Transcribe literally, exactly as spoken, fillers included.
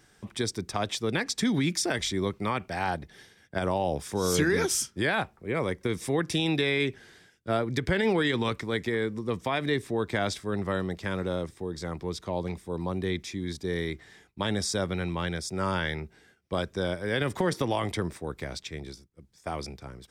just a touch. The next two weeks actually look not bad at all. For serious? The, yeah, yeah. Like the fourteen day, uh, depending where you look, like uh, the five day forecast for Environment Canada, for example, is calling for Monday, Tuesday, minus seven and minus nine. But uh, and of course, the long term forecast changes a thousand times.